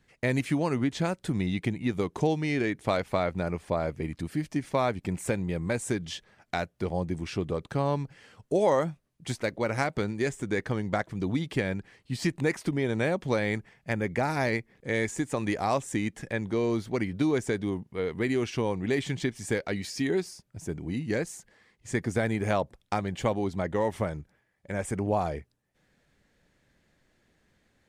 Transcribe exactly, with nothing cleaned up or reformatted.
And if you want to reach out to me, you can either call me at eight five five, nine oh five, eight two five five. You can send me a message at the rendezvous show dot com. Or, just like what happened yesterday coming back from the weekend, you sit next to me in an airplane and a guy uh, sits on the aisle seat and goes, what do you do? I said, I do a radio show on relationships. He said, are you serious? I said, oui, yes. He said, because I need help. I'm in trouble with my girlfriend. And I said, why?